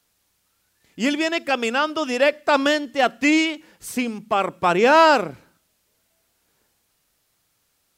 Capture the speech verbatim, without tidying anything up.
Y Él viene caminando directamente a ti sin parpadear.